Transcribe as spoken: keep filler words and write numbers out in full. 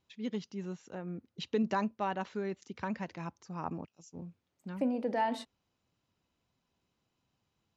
schwierig, dieses, ähm, ich bin dankbar dafür, jetzt die Krankheit gehabt zu haben oder so. Ne? Finde ich total schön.